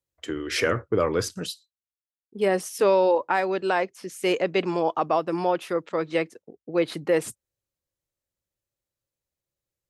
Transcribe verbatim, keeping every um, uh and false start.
to share with our listeners? Yes, so I would like to say a bit more about the Mortuary project, which this